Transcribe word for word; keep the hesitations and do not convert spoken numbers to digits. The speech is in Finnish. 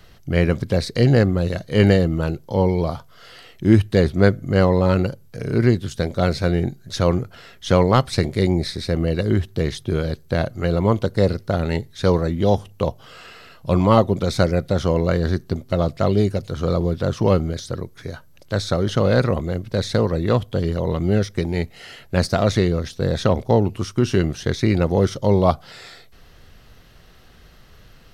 Meidän pitäisi enemmän ja enemmän olla yhteis. Me, me ollaan yritysten kanssa, niin se on, se on lapsen kengissä se meidän yhteistyö, että meillä monta kertaa niin seuran johto on maakuntasarjatasolla ja sitten pelataan liigatasolla, voidaan Suomen mestaruksia. Tässä on iso ero. Meidän pitäisi seuran johtajia olla myöskin niin näistä asioista ja se on koulutuskysymys ja siinä voisi olla